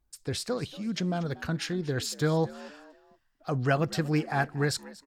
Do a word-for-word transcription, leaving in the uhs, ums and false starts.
there's still a huge amount of the country. There's still a relatively at-risk